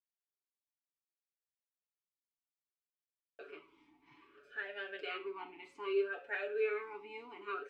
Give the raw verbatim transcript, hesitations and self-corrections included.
Okay. Hi, Mom and Dad. We wanted to tell you how proud we are of you and how